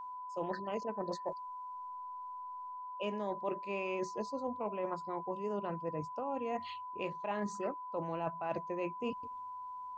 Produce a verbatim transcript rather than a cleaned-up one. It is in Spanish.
Somos una isla con dos costas. Eh, no, porque es- esos son problemas que han ocurrido durante la historia. Eh, Francia tomó la parte de Haití